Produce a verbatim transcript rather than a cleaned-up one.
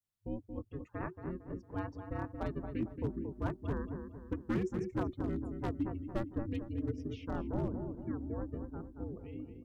Faith looked attractive as glanced back by the faithful reflector. The Grace's countenance had the effect of making Missus Charmont appear more than half away.